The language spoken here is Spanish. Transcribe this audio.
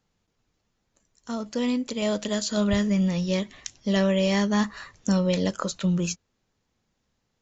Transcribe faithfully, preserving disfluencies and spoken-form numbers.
Autor entre otras obras de Nayar, laureada novela costumbrista.